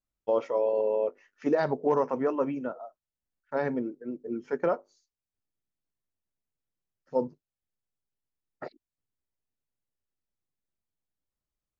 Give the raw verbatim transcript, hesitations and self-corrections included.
ستاشر في لعب كوره، طب يلا بينا. فاهم ال- ال- الفكره. اتفضل.